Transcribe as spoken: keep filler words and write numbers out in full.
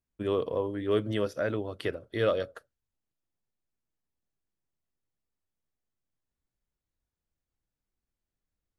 ويو- ويجاوبني واساله كده، ايه رايك؟